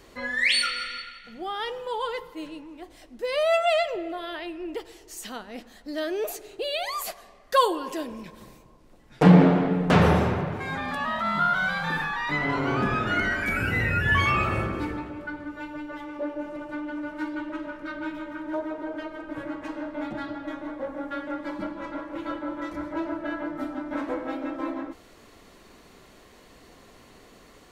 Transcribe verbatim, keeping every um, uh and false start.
One more thing, bear in mind, silence is golden.